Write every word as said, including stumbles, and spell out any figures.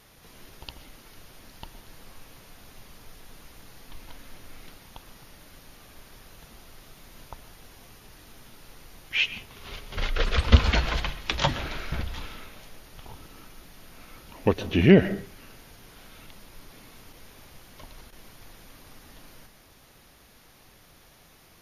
What did you hear?